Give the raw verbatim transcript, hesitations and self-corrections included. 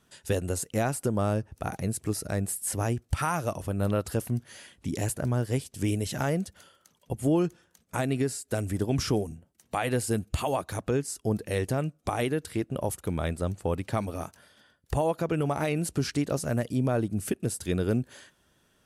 werden das erste Mal bei eins plus eins zwei Paare aufeinandertreffen, die erst einmal recht wenig eint, obwohl einiges dann wiederum schon. Beides sind Power Couples und Eltern, beide treten oft gemeinsam vor die Kamera. Power Couple Nummer eins besteht aus einer ehemaligen Fitnesstrainerin,